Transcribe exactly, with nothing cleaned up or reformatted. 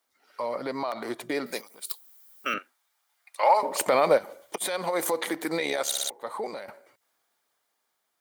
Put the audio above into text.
Ja, eller manlig utbildning. Mm. Ja, spännande. Och sen har vi fått lite nya versioner.